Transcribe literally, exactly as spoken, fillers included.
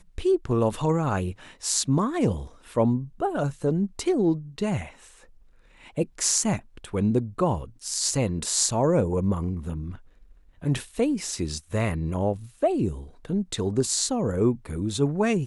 people of Horai smile from birth until death, except when the gods send sorrow among them, and faces then are veiled until the sorrow goes away.